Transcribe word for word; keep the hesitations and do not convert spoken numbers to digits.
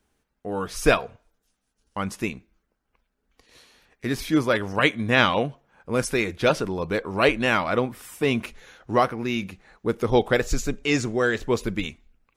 or sell on Steam. It just feels like right now, unless they adjust it a little bit, right now, I don't think Rocket League with the whole credit system is where it's supposed to be.